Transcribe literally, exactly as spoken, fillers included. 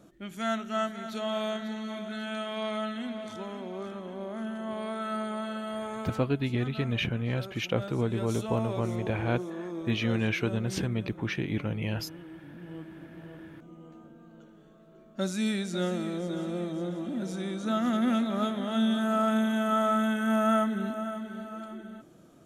فرقم تا اتفاق دیگری که نشانی از پیشرفت والیبال بانوان می‌دهد لژیونر شدن سه ملی پوش ایرانی است. عزیزم عزیزم